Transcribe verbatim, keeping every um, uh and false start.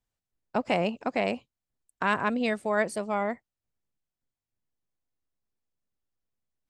Okay, okay. I I'm here for it so far.